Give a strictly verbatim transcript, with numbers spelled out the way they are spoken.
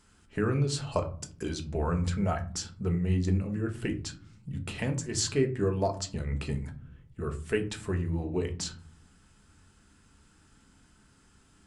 Here in this hut is born tonight the maiden of your fate. You can't escape your lot, young king. Your fate for you will wait.